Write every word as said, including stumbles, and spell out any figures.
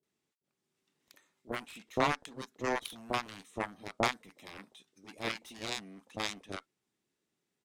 When she tried to withdraw some money from her bank account, the A T M claimed her